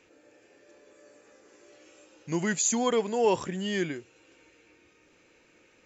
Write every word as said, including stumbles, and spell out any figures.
но вы все равно охренели